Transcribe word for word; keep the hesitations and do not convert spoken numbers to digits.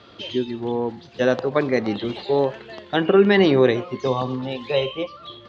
क्योंकि वो ज़्यादा तूफान गई थी तो उसको कंट्रोल में नहीं हो रही थी, तो हमने गए थे